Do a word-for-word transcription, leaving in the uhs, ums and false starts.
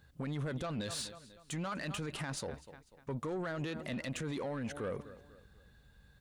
When you have done this, do not enter the castle, but go round it and enter the orange grove.